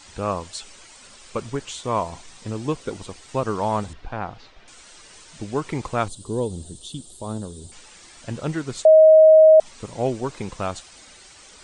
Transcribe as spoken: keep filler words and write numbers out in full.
doves. But Witch saw, in a look that was a flutter on and past, the working-class girl in her cheap finery, and under the that all working-class